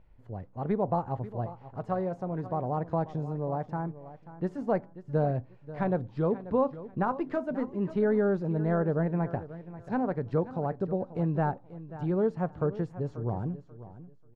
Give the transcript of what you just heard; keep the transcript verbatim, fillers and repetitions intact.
Flight. A lot of people bought Alpha Flight. I'll tell you, as someone who's bought a lot of collections in their lifetime, this is like the kind of joke book, not because of its interiors and the narrative or anything like that. It's kind of like a joke collectible in that dealers have purchased this run